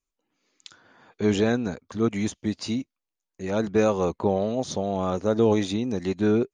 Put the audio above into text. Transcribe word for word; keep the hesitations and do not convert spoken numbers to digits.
Eugène Claudius Petit et Albert Cohan sont à l'origine les deux